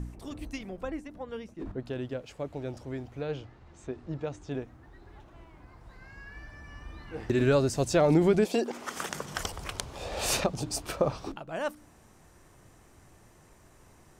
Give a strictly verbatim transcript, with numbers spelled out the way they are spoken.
Trop cuté, ils m'ont pas laissé prendre le risque. Ok les gars, je crois qu'on vient de trouver une plage, c'est hyper stylé. Il est l'heure de sortir un nouveau défi. Faire du sport. Ah bah là.